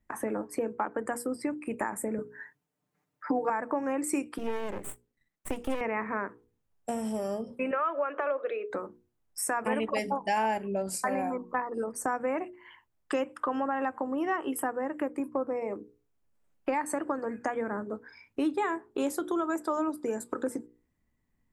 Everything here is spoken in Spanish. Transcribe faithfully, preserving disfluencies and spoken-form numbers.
quítaselo. Si el papo está sucio, quítaselo. Jugar con él si quieres. Si quieres, ajá. Uh-huh. Si no, aguanta los gritos. Saber alimentarlo, cómo, o sea. alimentarlo. Saber qué, cómo darle la comida y saber qué tipo de... qué hacer cuando él está llorando. Y ya, y eso tú lo ves todos los días, porque si